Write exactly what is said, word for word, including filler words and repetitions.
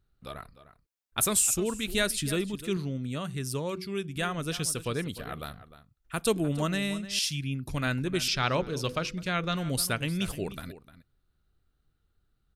دارن. اصلا سرب یکی از چیزایی بود که رومی‌ها هزار جور دیگه هم ازش استفاده می‌کردن. حتی به عنوان شیرین کننده به شراب اضافهش می‌کردن و مستقیم می‌خوردن.